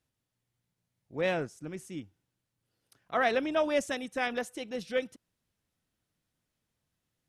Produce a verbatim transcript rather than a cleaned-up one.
Where else? Let me see. All right, let me not waste any time. Let's take this drink.